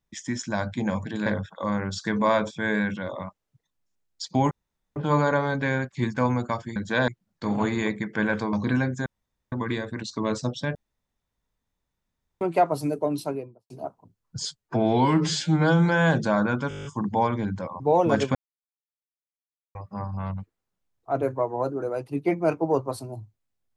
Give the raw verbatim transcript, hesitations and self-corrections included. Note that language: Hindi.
बीस तीस लाख की नौकरी लाइफ, और उसके बाद फिर स्पोर्ट्स वगैरह में दे खेलता हूँ मैं काफी, लग जाए तो वही है कि पहले तो नौकरी लग जाए बढ़िया, फिर उसके बाद सब सेट। में क्या पसंद है, कौन सा गेम पसंद है आपको? स्पोर्ट्स में मैं ज्यादातर फुटबॉल खेलता हूँ बॉल? अरे बचपन। हाँ हाँ। अरे वाह, बहुत बड़े भाई, क्रिकेट मेरे को बहुत पसंद है।